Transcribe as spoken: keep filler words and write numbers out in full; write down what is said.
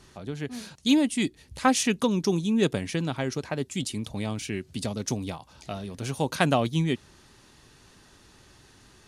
啊，就是音乐剧它是更重音乐本身呢，还是说它的剧情同样是比较的重要？呃，有的时候看到音乐。